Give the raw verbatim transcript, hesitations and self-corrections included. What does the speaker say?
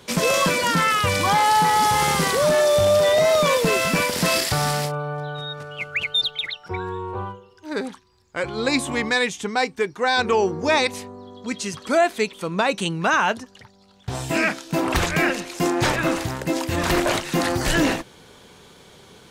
At least we managed to make the ground all wet. Which is perfect for making mud.